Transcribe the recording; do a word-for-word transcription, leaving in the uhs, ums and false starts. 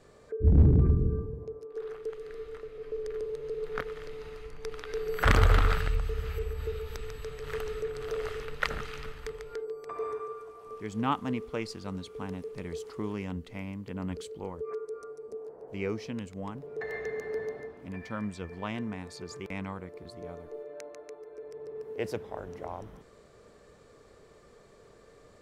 There's not many places on this planet that is truly untamed and unexplored. The ocean is one, and in terms of land masses, the Antarctic is the other. It's a hard job.